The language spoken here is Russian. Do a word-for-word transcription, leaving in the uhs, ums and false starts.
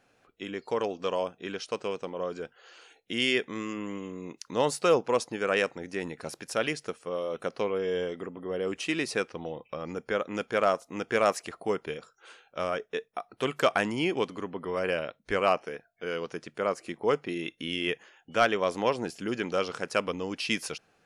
или Coral Draw, или что-то в этом роде. И, но он стоил просто невероятных денег, а специалистов, которые, грубо говоря, учились этому на, пир, на, пират, на пиратских копиях, только они, вот, грубо говоря, пираты, вот эти пиратские копии, и дали возможность людям даже хотя бы научиться.